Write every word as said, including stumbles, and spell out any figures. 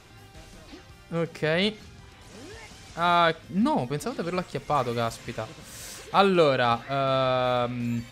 Ok. Uh, no, pensavo di averlo acchiappato, caspita. Allora, um,